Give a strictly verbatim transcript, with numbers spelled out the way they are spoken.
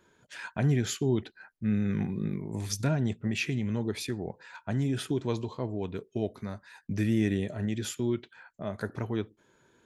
Они рисуют, м, в здании, в помещении много всего. Они рисуют воздуховоды, окна, двери, они рисуют, а, как проходят